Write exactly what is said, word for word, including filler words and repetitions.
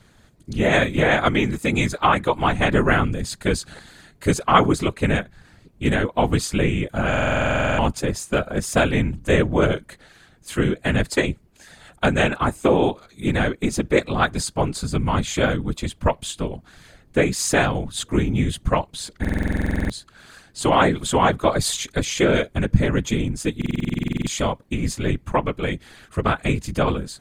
Yeah, yeah. I mean, the thing is, I got my head around this because because I was looking at, you know, obviously uh, artists that are selling their work through N F T. And then I thought, you know, it's a bit like the sponsors of my show, which is Prop Store. They sell screen use props. So I so I've got a, sh- a shirt and a pair of jeans that you shop easily, probably for about eighty dollars.